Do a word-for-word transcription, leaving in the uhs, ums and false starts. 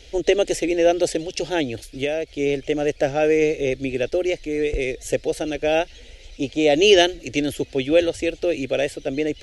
Un tema que se viene dando hace muchos años, ya que es el tema de estas aves eh, migratorias que eh, se posan acá y que anidan y tienen sus polluelos, ¿cierto? Y para eso también hay